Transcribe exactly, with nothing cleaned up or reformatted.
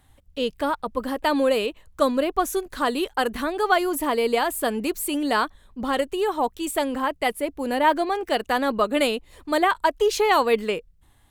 एका अपघातामुळे कमरेपासून खाली अर्धांगवायू झालेल्या संदीप सिंगला भारतीय हॉकी संघात त्याचे पुनरागमन करताना बघणे मला अतिशय आवडले.